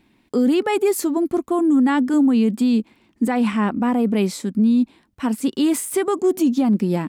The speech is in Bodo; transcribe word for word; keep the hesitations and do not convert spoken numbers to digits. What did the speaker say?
ओरैबायदि सुबुंफोरखौ नुना गोमोयो दि जायहा बारायब्राय सुतनि फारसे एसेबो गुदि गियान गैया।